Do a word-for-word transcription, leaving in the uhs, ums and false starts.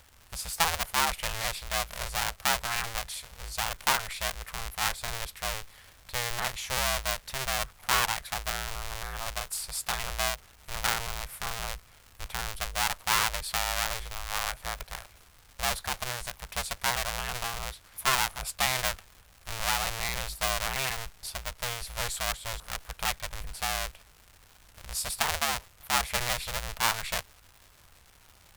Sustainable Forestry Initiative is a program which is a partnership between the forest industry to make sure that timber products are done in a manner that's sustainable, environmentally friendly in terms of water quality, soil erosion, and wildlife habitat. Those companies that participate are landowners follow a standard in the way they manage their land so that these resources are protected and conserved. The Sustainable Forestry Initiative in partnership